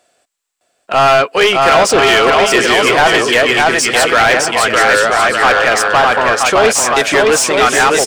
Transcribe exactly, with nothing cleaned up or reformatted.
Uh, what you can uh, also do is if you haven't yet, you can subscribe on your podcast platform of choice. If you're listening on Apple